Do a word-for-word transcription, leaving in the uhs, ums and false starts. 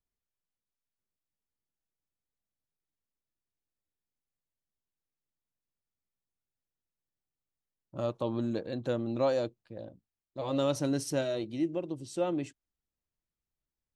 آه طب ال... انت من رأيك، آه، لو انا مثلا لسه جديد برضو في السواقه، مش